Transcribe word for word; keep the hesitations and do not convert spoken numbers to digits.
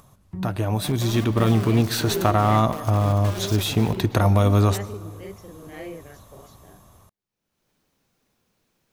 Tak já musím říct, že dopravní podnik se stará uh, především o ty tramvajové zastavení.